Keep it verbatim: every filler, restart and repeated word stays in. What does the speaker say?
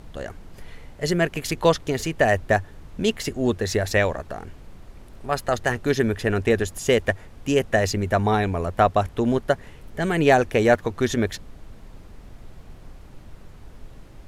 kannanottoja. Esimerkiksi koskien sitä, että miksi uutisia seurataan. Vastaus tähän kysymykseen on tietysti se, että tietäisi mitä maailmalla tapahtuu, mutta tämän jälkeen jatkokysymykset